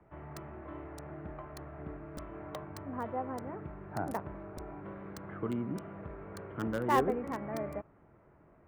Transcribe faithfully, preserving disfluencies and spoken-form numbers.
ভাজা ভাজা হ্যাঁ ছড়িয়ে দিই, ঠান্ডা হয়ে যাবে, ঠান্ডা হয়ে যাবে।